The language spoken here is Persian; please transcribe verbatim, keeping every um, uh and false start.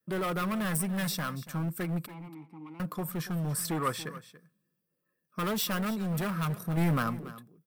به آدما نزدیک نشم چون فکر می‌کردم احتمالاً کفرشون مصری باشه. حالا شنان اینجا همخونه من بود.